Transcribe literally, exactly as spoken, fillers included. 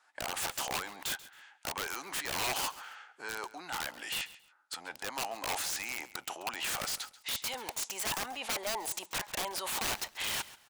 ja, verträumt, aber irgendwie auch äh, unheimlich. So eine Dämmerung auf See, bedrohlich fast. Stimmt, diese Ambivalenz, die packt einen sofort.